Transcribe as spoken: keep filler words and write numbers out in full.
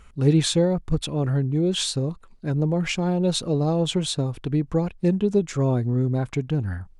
Lady Sarah puts on her newest silk, and the Marchioness allows herself to be brought into the drawing-room after dinner.